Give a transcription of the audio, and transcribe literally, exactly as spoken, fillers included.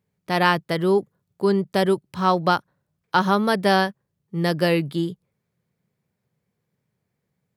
ꯇꯔꯥꯇꯔꯨꯛ ꯀꯨꯟꯇꯔꯨꯛ ꯐꯥꯎꯕ ꯑꯍꯃꯗꯅꯒꯔꯒꯤ